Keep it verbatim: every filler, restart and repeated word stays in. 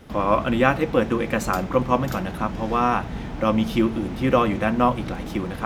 ขออนุญาตให้เปิดดูเอกสารพร้อมๆกันก่อนนะครับเพราะว่าเรามีคิวอื่นที่รออยู่ด้านนอกอีกหลายคิวนะครับ